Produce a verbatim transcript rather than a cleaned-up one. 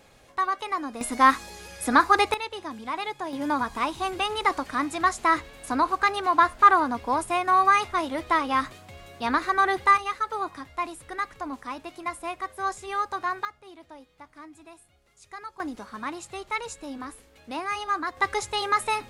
たわけなのですが、スマホでテレビが見られるというのは大変便利だと感じました。その他にもバッファローの高性能 Wi-Fi ルーターやヤマハのルーターやハブを買ったり、少なくとも快適な生活をしようと頑張っているといった感じです。鹿の子にドハマりしていたりしています。恋愛は全くしていません。